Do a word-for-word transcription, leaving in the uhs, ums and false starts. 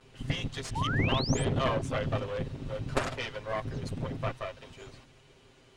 Feet just keep locked in. Oh, sorry, by the way. The concave and rocker is zero point five five inches.